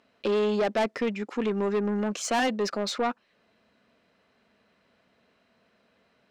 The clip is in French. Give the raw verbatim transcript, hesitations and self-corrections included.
Et il n'y a pas que du coup les mauvais moments qui s'arrêtent, parce qu'en soi,